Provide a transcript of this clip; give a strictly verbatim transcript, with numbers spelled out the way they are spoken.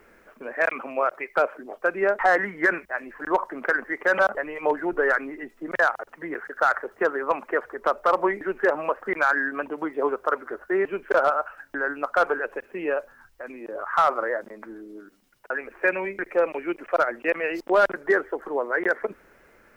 المهام هم ايقاف المعتدية حاليا. يعني في الوقت نتكلم فيه كان يعني موجودة يعني اجتماع كبير في قاعة الاستياذ يضم كافة القطاع التربوي، يوجد فيها ممثلين على المندوبية جهود التربية الكسرية، يوجد فيها النقابة الأساسية يعني حاضرة يعني التعليم الثانوي، كان موجود الفرع الجامعي والدارس في الوضعية.